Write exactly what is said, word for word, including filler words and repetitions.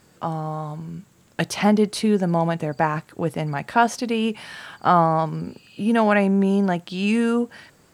um, attended to the moment they're back within my custody. Um, you know what I mean? Like, you